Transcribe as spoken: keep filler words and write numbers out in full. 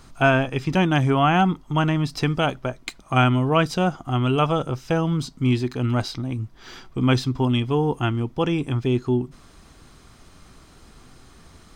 Uh, if you don't know who I am, my name is Tim Birkbeck. I am a writer, I'm a lover of films, music and wrestling, but most importantly of all, I am your body and vehicle.